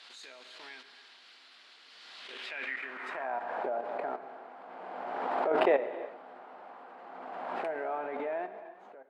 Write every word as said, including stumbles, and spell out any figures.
Sail swim. The hydrogen tab dot com. Okay. Turn it on again. Start